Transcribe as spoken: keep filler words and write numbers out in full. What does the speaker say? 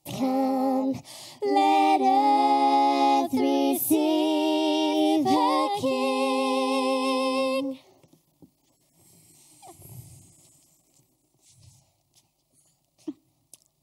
Come, let earth receive her King.